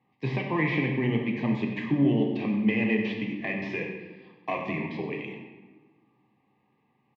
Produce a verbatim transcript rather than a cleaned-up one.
The separation agreement becomes a tool to manage the exit of the employee.